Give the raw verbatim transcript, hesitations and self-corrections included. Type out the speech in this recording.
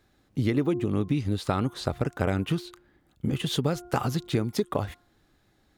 ییٚلہ بہٕ جنوبی ہندوستانک سفر کران چھس، مےٚ چھ صبحس تازٕ چٔمۍژِ کافی